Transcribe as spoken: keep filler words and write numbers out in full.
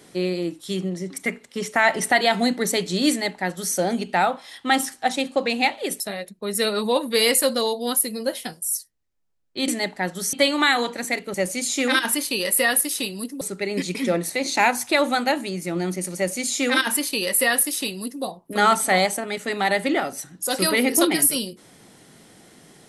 eh, que, que está, estaria ruim por ser Disney, né? Por causa do sangue e tal. Mas achei que ficou bem realista. Certo, pois eu, eu vou ver se eu dou uma segunda chance. Isso, né? Por causa do. Tem uma outra série que você Ah, assistiu, assisti, essa eu assisti, muito bom. super indico de olhos fechados, que é o WandaVision, né? Não sei se você Ah, assistiu. assisti, essa eu assisti, muito bom. Foi muito Nossa, bom. essa também foi maravilhosa. Só que eu, Super só que recomendo. assim,